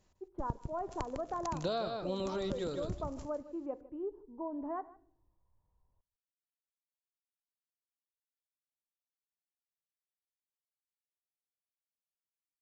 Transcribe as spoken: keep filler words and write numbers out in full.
चारपोळ चालवत आला. पेट्रोल पंपवरची व्यक्ती गोंधळात